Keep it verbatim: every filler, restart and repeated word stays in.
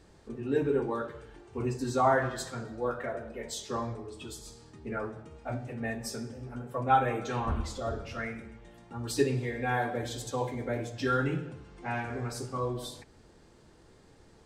We did a little bit of work, but his desire to just kind of work at it and get stronger was just, you know, immense. And, and from that age on, he started training. And we're sitting here now, about just talking about his journey, um, and I suppose